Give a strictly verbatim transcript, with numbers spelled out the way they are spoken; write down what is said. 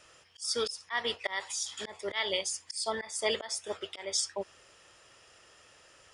Sus hábitats naturales son las selvas tropicales húmedas.